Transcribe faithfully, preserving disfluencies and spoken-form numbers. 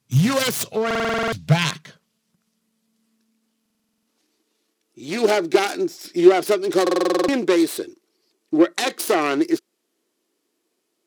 U S oil is back. You have gotten, you have something called the Permian Basin, where Exxon is